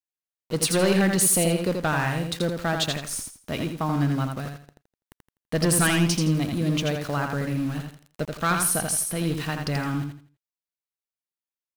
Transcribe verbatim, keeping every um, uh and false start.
It's really hard to say goodbye to a project that you've fallen in love with, the design team that you enjoy collaborating with, the process that you've had down.